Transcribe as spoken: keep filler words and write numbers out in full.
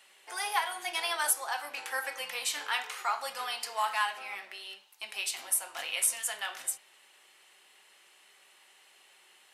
I don't think any of us will ever be perfectly patient. I'm probably going to walk out of here and be impatient with somebody as soon as I'm done with this.